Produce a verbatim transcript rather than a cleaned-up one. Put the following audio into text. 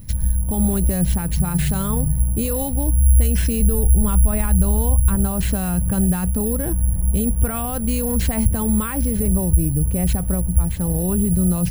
com muita satisfação. E Hugo tem sido um apoiador à nossa candidatura em prol de um sertão mais desenvolvido, que é essa preocupação hoje do nosso